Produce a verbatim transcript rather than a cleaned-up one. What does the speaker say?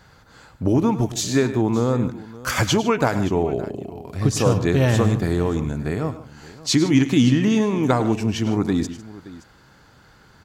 모든 복지제도는 가족을 단위로 해서 그렇죠. 이제 예. 구성이 되어 있는데요. 지금 이렇게 일, 이 인 가구 중심으로 돼 있습니다.